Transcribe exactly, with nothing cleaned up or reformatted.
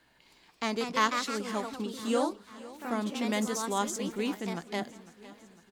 And it actually helped me heal from tremendous loss and grief in my, uh,